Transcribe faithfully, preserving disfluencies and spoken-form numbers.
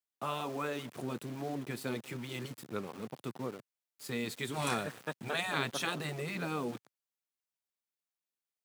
Ah ouais, il prouve à tout le monde que c'est un Q B élite. Non, non, n'importe quoi, là. C'est, excuse-moi, mais un Tchad est né, là, au